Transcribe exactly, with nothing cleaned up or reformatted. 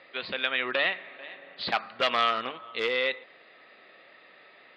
വസല്ലമയുടെ ശബ്ദമാണ് ഏറ്റവും